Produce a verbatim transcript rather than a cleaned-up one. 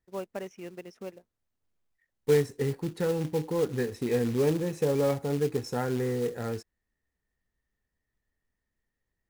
algo muy parecido en Venezuela. Pues he escuchado un poco de, sí, el duende se habla bastante que sale a